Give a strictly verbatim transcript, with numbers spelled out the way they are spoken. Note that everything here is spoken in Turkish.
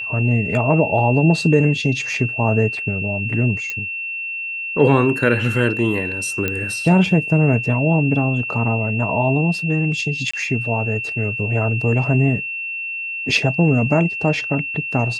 Hani ya abi ağlaması benim için hiçbir şey ifade etmiyordu abi, biliyor musun? O an karar verdin yani aslında biraz. Gerçekten evet, yani o an birazcık karar verdim. Ya ağlaması benim için hiçbir şey ifade etmiyordu. Yani böyle hani şey yapamıyor. Belki taş kalplik dersin.